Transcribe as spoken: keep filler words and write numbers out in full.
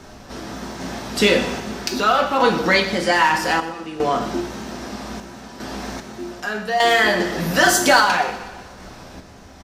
Two. So I would probably break his ass at one v one. And then this guy